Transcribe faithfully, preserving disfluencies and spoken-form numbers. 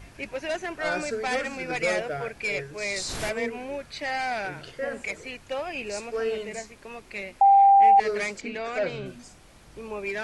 Y pues va a ser un programa uh, muy so padre, muy variado, porque pues va a haber mucha un quesito y lo vamos a meter así como que entre tranquilón y, y movidón.